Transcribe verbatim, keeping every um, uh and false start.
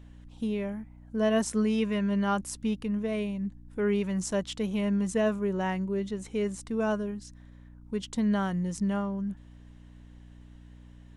Here let us leave him and not speak in vain, for even such to him is every language as his to others, which to none is known.